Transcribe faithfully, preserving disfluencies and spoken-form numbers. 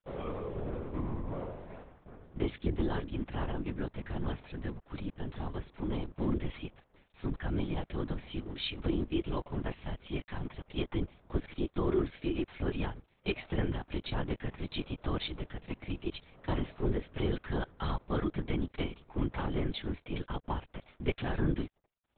Deschide larg intrarea în biblioteca noastră de bucurii pentru a vă spune bun găsit. Sunt Camelia Teodosiu și vă invit la o conversație ca între prieteni cu scriitorul Filip Florian, extrem de apreciat de către cititori și de către critici, care spun despre el că a apărut de nicăieri, cu un talent și un stil aparte, declarându-i